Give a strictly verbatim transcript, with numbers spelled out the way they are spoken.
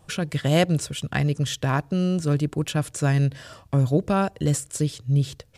Gräben zwischen einigen Staaten soll die Botschaft sein, Europa lässt sich nicht